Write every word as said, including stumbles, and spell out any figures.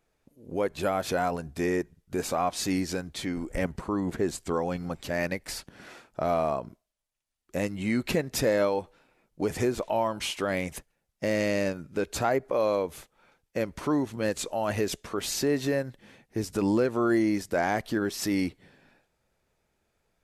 what Josh Allen did this offseason to improve his throwing mechanics. Um, and you can tell with his arm strength and the type of improvements on his precision, his deliveries, the accuracy,